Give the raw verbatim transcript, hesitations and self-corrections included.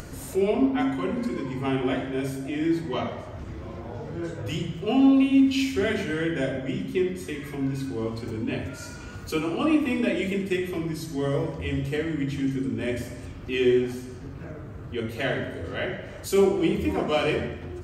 Formed according to the divine likeness is what? The only treasure that we can take from this world to the next. So the only thing that you can take from this world and carry with you to the next is your character, right? So when you think about it,